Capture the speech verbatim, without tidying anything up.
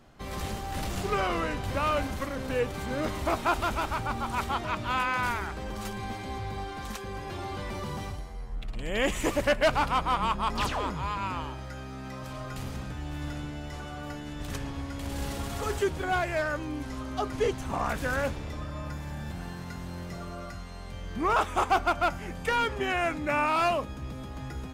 Slow it down for a bit. Could you try um, a bit harder? Come here now!